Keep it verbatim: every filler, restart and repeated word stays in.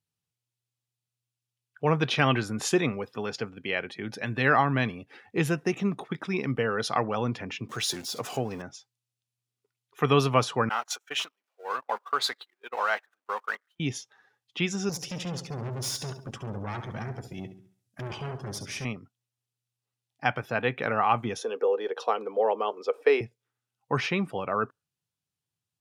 One of the challenges in sitting with the list of the Beatitudes, and there are many, is that they can quickly embarrass our well-intentioned pursuits of holiness. For those of us who are not sufficiently poor or persecuted or actively brokering peace, Jesus' teachings can leave us stuck between the rock of apathy and the hard place of shame. Apathetic at our obvious inability to climb the moral mountains of faith, or shameful at our